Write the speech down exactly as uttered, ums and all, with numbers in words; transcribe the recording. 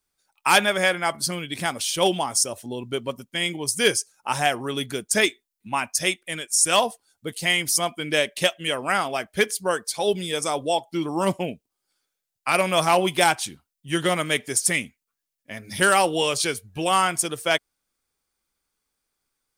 I never had an opportunity to kind of show myself a little bit. But the thing was this, I had really good tape. My tape in itself became something that kept me around. Like Pittsburgh told me as I walked through the room, I don't know how we got you. You're going to make this team. And here I was just blind to the fact